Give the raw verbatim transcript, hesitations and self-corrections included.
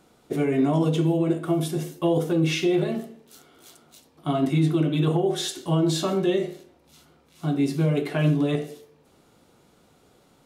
Very knowledgeable when it comes to all things shaving, and he's going to be the host on Sunday, and he's very kindly